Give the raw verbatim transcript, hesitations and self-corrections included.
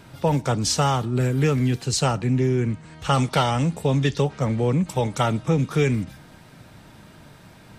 ป้องกันชาติและเรื่องยุทธศาสตร์อื่นๆท่ามกลางความวิตกกังวลของการเพิ่มขึ้น